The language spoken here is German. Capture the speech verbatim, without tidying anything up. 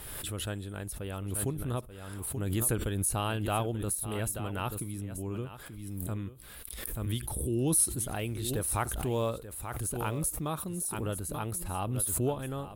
ich wahrscheinlich in ein, zwei Jahren gefunden habe. Und da geht es halt bei den Zahlen darum, dass zum ersten Mal nachgewiesen wurde, ähm, wie groß ist eigentlich der Faktor des Angstmachens oder des Angsthabens vor einer